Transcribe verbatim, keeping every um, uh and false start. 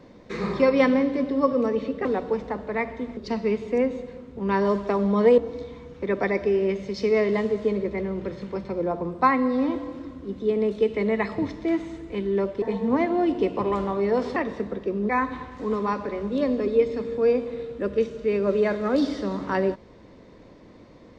Que obviamente tuvo que modificar la puesta a práctica. Muchas veces uno adopta un modelo, pero para que se lleve adelante tiene que tener un presupuesto que lo acompañe y tiene que tener ajustes en lo que es nuevo y que por lo novedoso, porque uno va aprendiendo, y eso fue lo que este gobierno hizo.